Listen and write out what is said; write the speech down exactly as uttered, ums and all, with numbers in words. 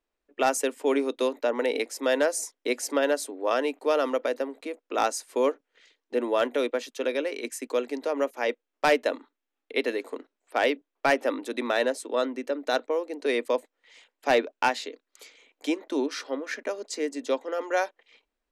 প্লাসের ফোরই হতো, তার মানে x minus x minus one equal আমরা পাইতাম কি প্লাস ফোর, দেন ওয়ানটা ওই পাশে চলে গেলে এক্স ইকুয়াল কিন্তু আমরা ফাইভ পাইতাম। এটা দেখুন ফাইভ পাইতাম, যদি মাইনাস ওয়ান দিতাম তারপরেও কিন্তু এফ অফ ফাইভ আসে। কিন্তু সমস্যাটা হচ্ছে যে যখন আমরা